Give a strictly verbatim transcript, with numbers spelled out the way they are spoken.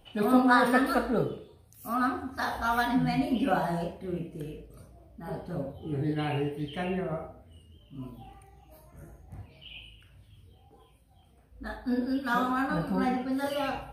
Besok sek-sek lho. Orang tak kawan ini jual duit itu. Nah tuh. Lebih lari ikan ya. Nah, kalau mana mulai bener ya